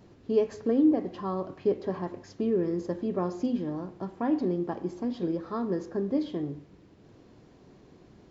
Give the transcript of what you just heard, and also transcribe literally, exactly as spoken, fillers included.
He explained that the child appeared to have experienced a febrile seizure, a frightening but essentially harmless condition.